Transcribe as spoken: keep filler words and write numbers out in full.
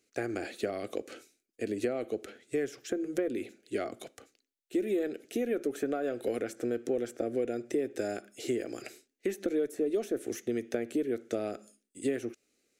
tämä Jaakob, eli Jaakob, Jeesuksen veli Jaakob. Kirjeen kirjoituksen ajankohdasta me puolestaan voidaan tietää hieman. Historioitsija Josefus nimittäin kirjoittaa Jeesuksen